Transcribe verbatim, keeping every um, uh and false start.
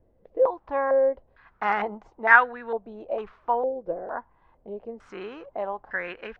filtered. And now we will be a folder. And you can see it'll create a